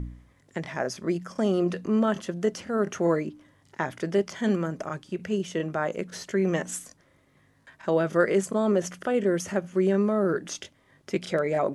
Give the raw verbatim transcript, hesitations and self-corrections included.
and has reclaimed much of the territory after the ten-month occupation by extremists. However, Islamist fighters have re-emerged to carry out